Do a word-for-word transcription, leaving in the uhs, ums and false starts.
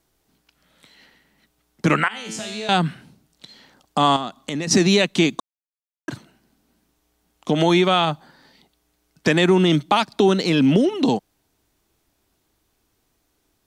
Pero nadie sabía uh, en ese día que cómo iba a tener un impacto en el mundo.